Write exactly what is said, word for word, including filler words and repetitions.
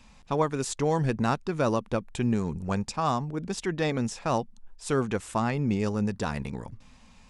However, the storm had not developed up to noon when Tom, with Mister Damon's help, served a fine meal in the dining room.